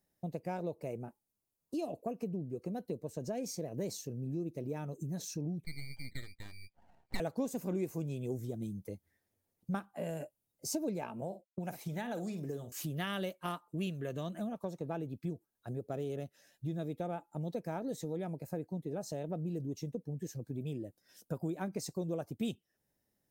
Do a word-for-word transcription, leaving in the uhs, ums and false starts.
Montecarlo, ok, ma io ho qualche dubbio che Matteo possa già essere adesso il miglior italiano in assoluto degli ultimi quaranta anni. La corsa fra lui e Fognini, ovviamente, ma eh, se vogliamo, una finale a Wimbledon, finale a Wimbledon è una cosa che vale di più, a mio parere, di una vittoria a Montecarlo, e se vogliamo che fare i conti della serva, milleduecento punti sono più di mille, per cui anche secondo l'A T P